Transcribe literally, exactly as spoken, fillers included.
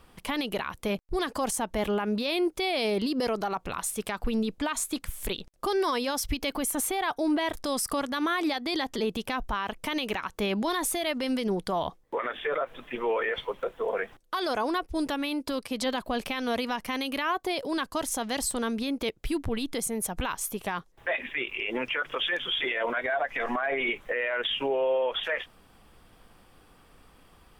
Cane Grate, una corsa per l'ambiente libero dalla plastica, quindi plastic free. Con noi ospite questa sera Umberto Scordamaglia dell'Atletica Park Cane Grate. Buonasera e benvenuto. Buonasera a tutti voi ascoltatori. Allora, un appuntamento che già da qualche anno arriva a Cane Grate, una corsa verso un ambiente più pulito e senza plastica. Beh sì, in un certo senso sì, è una gara che ormai è al suo sesto